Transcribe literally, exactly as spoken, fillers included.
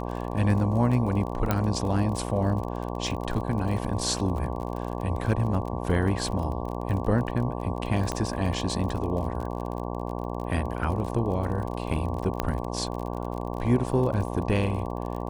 And in the morning when he put on his lion's form, she took a knife and slew him, and cut him up very small, and burnt him, and cast his ashes into the water. And out of the water came the prince, beautiful as the day,